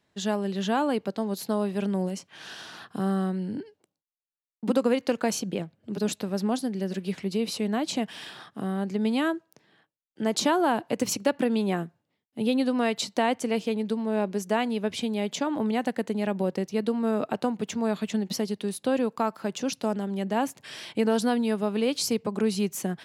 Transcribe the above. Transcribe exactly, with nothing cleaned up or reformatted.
лежала-лежала, и потом вот снова вернулась. Буду говорить только о себе, потому что, возможно, для других людей все иначе. Для меня начало — это всегда про меня. Я не думаю о читателях, я не думаю об издании, вообще ни о чем. У меня так это не работает. Я думаю о том, почему я хочу написать эту историю, как хочу, что она мне даст. Я должна в нее вовлечься и погрузиться.